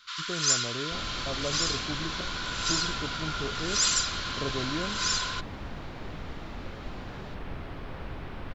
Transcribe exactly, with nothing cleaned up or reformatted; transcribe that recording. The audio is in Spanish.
En La Marea, Hablando República, Público punto es, Rebelión.